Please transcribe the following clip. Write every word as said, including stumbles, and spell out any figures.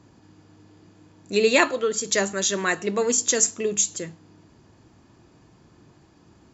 Или я буду сейчас нажимать, либо вы сейчас включите.